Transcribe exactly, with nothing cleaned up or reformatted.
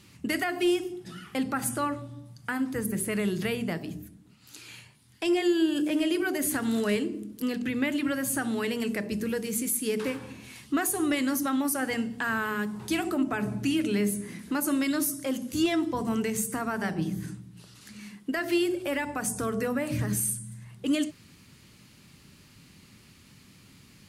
de David, el pastor, antes de ser el rey David. En el, en el libro de Samuel, en el primer libro de Samuel, en el capítulo diecisiete, más o menos vamos a, a quiero compartirles más o menos el tiempo donde estaba David. David era pastor de ovejas. En el